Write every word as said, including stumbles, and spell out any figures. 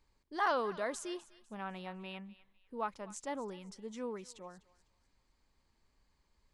"'Lo, Darcy," went on a young man, who walked unsteadily into the jewelry store.